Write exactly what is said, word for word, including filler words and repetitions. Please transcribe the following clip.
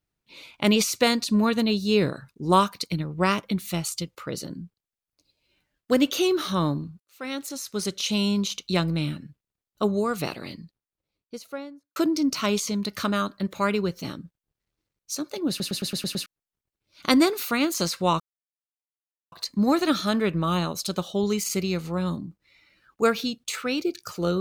and he spent more than a year locked in a rat-infested prison. When he came home, Francis was a changed young man, a war veteran. His friends couldn't entice him to come out and party with them. Something was... And then Francis walked more than a hundred miles to the holy city of Rome, where he traded clothes